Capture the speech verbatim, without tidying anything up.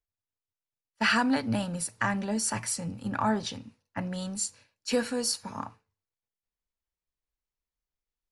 The hamlet name is Anglo-Saxon in origin and means "Teofer's farm".